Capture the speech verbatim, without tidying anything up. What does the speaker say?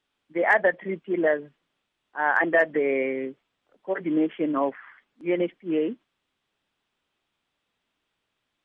the other three pillars are under the coordination of U N F P A.